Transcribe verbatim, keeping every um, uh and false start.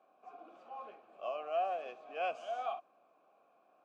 All right, yes. Yeah.